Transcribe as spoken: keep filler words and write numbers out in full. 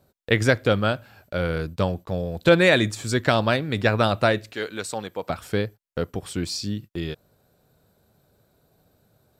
Exactement. Euh, donc, on tenait à les diffuser quand même, mais gardez en tête que le son n'est pas parfait euh, pour ceux-ci. Et